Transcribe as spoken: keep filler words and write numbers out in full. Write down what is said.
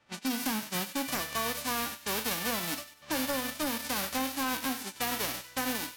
实际上和出口高差九点六米，横渡纵向高差二十三点三米。